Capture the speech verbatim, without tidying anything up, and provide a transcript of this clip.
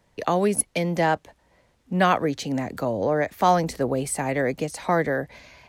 we always end up not reaching that goal, or it falling to the wayside, or it gets harder.